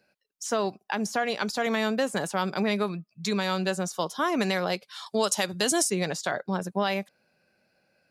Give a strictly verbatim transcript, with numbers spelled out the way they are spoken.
so I'm starting, I'm starting my own business, or I'm, I'm going to go do my own business full time. And they're like, well, what type of business are you going to start? Well, I was like, well, I